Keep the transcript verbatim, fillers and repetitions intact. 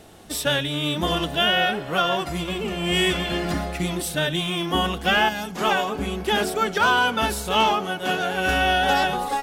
سلیم القلب را بین که این سلیم القلب را بین که از کجا مست آمده است.